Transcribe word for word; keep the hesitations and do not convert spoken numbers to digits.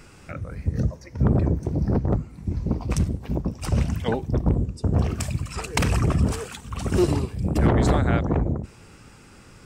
All right, buddy. Here, I'll take the hook in. Oh. It's all right. It's all right. No, he's not happy.